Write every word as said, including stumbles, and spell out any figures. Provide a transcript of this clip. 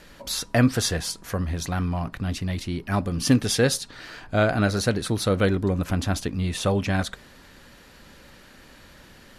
Emphasis from his landmark nineteen eighty album Synthesis, uh, and as I said, it's also available on the fantastic new Soul Jazz